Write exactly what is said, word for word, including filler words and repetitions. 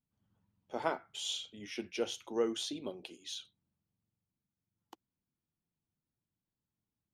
Perhaps you should just grow sea monkeys.